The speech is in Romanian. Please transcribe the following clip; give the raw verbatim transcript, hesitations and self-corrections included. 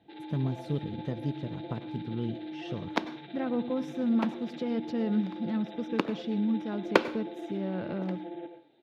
Această măsură, interzicerea partidului Șor. Dragocos m-a spus ceea ce mi-au spus, cred că și mulți alți experți